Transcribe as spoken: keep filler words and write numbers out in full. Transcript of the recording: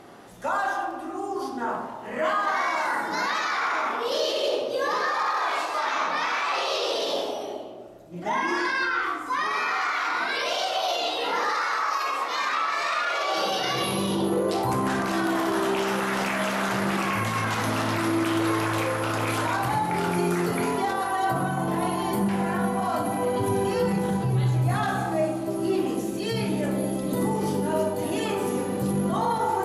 Скажем дружно. Раз, два, три. Девочка, гори. Не гори. Раз, два, три. Девочка,